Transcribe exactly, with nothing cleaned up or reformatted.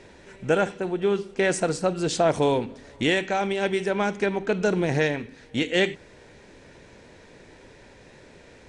दरख्त वजूद के सरसब्ज शाखों, ये कामयाबी जमात के मुकद्दर में है। ये एक